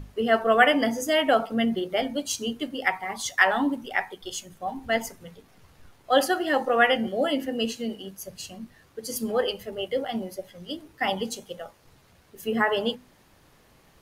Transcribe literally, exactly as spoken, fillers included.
We have provided necessary document detail which need to be attached along with the application form while submitting. Also, we have provided more information in each section, which is more informative and user friendly. Kindly check it out. If you have any